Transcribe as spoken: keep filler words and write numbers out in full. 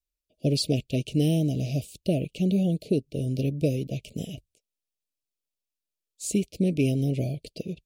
Har du smärta i knän eller höfter kan du ha en kudde under det böjda knät. Sitt med benen rakt ut.